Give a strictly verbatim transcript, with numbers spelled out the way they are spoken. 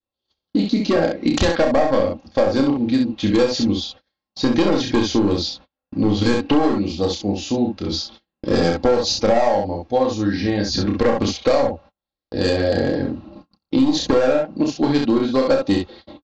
e que, que, e que acabava fazendo com que tivéssemos centenas de pessoas nos retornos das consultas, é, pós-trauma, pós-urgência do próprio hospital, é, em espera nos corredores do H T.